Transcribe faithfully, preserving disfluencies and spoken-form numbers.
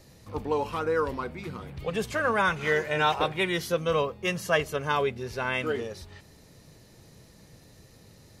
Or blow hot air on my behind. Well, just turn around here, and I'll, I'll give you some little insights on how we designed Great. this.